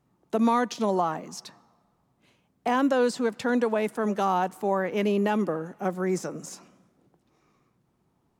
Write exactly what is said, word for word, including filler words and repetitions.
the marginalized, and those who have turned away from God for any number of reasons.